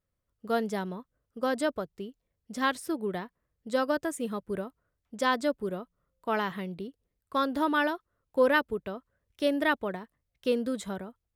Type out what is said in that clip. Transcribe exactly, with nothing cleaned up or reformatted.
Ganjam, Gajapati, Jharsuguda, Jagatsinghpur, Jajpur, Kalahandi, Kandhamal, Koraput, Kendrapara, Keonjhar